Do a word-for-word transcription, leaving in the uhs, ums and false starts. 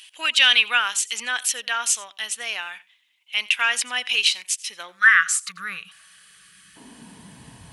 Poor Johnny Ross is not so docile as they are, and tries my patience to the last degree.